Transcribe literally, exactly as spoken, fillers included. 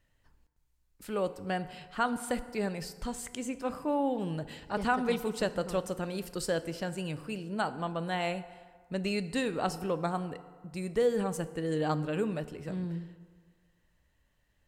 Förlåt, men han sätter ju henne i så taskig situation. Att han vill fortsätta trots att han är gift och säger att det känns ingen skillnad. Man bara, nej, men det är ju du, alltså förlåt, men han, det är ju dig han sätter i det andra rummet liksom. Mm.